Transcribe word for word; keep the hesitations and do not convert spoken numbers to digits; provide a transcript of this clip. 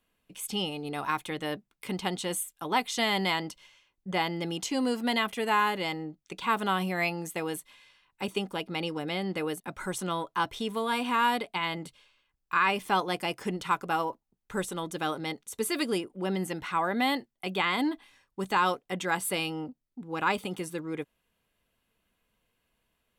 sixteen, you know, after the contentious election and then the Me Too movement after that and the Kavanaugh hearings, there was, I think like many women, there was a personal upheaval I had. And I felt like I couldn't talk about personal development, specifically women's empowerment, again, without addressing what I think is the root of